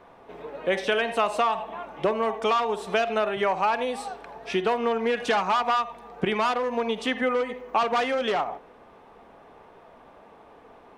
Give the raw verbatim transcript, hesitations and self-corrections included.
Excelența sa, domnul Klaus Werner Iohannis și domnul Mircea Hava, primarul municipiului Alba Iulia.